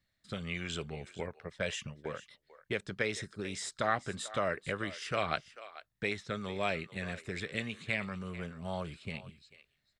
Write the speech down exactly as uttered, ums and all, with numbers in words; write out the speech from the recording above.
It's unusable for professional work. You have to basically stop and start every shot based on the light, and if there's any camera movement at all, you can't use it.